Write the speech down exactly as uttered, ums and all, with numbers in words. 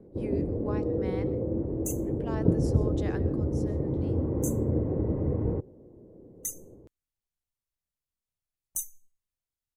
"You, white man," replied the soldier unconcernedly.